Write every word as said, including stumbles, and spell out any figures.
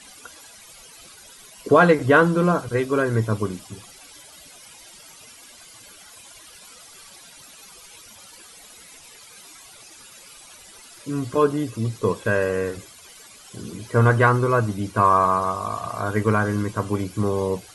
Quale ghiandola regola il metabolismo? Un po' di tutto, cioè c'è una ghiandola adibita a regolare il metabolismo